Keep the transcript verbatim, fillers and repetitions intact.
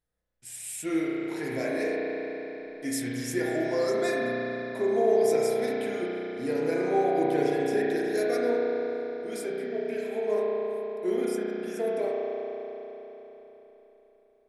se prévalaient et se disaient romains eux-mêmes. Comment ça se fait qu'il y a un Allemand au quinzième siècle qui a dit ah bah non, eux c'est plus l'Empire romain, eux c'est les Byzantins.